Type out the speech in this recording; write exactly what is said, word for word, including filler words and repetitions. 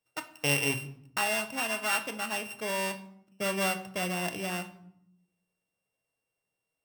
It, it, I am kind of rocking the high school, the look, but uh, yeah.